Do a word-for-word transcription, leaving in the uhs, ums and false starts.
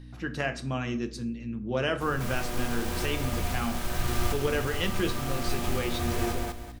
after-tax money that's in, in whatever investment or savings account, but whatever interest in those situations is,